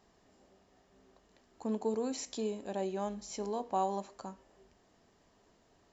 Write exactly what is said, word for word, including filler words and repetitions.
кунгурский район село павловка